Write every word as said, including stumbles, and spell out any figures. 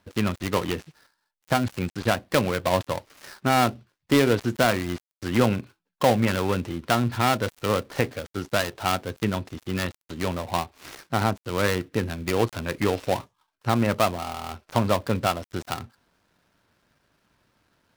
金融机构也相形之下更为保守。那第二个是在于使用构面的问题，当它的所有 take 是在它的金融体系内使用的话，那它只会变成流程的优化，它没有办法创造更大的市场。